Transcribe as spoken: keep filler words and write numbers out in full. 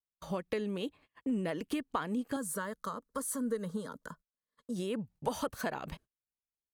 Hotel میں نل کے پانی کا ذائقہ پسند نہیں آتا، یہ بہت خراب ہے۔